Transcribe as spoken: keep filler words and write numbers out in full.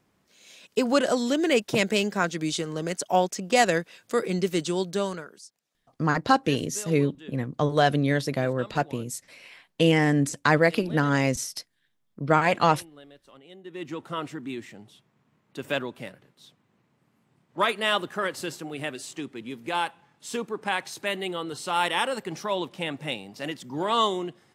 It would eliminate campaign contribution limits altogether for individual donors. My puppies, who, you know, eleven years ago were puppies, and I recognized right off limits on individual contributions to federal candidates. Right now, the current system we have is stupid. You've got super PAC spending on the side out of the control of campaigns, and it's grown